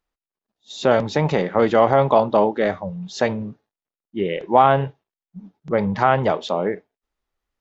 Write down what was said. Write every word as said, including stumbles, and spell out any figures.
上星期去咗香港島嘅洪聖爺灣泳灘游水